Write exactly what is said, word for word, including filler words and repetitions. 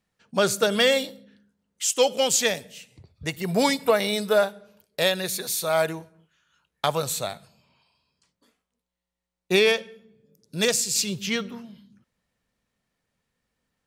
Mas também estou consciente de que muito ainda é necessário avançar. E, nesse sentido,